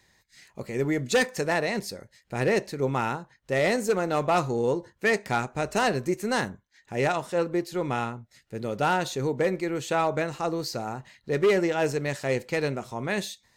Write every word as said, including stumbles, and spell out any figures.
Okay, then we object to that answer. V'harei teruma de'en zemano bahul ve'ka patar ditnan. היה אוכל בתרומה, ונודע שהוא בן גירושה או בן חלוסה, רבי אליעזר מחייב קרן וחומש,